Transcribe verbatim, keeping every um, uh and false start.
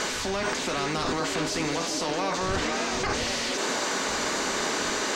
flick that I'm not referencing whatsoever.